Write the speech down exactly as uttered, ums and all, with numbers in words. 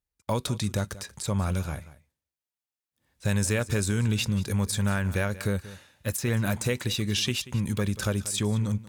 Autodidakt zur Malerei. Seine sehr persönlichen und emotionalen Werke erzählen alltägliche Geschichten über die Tradition und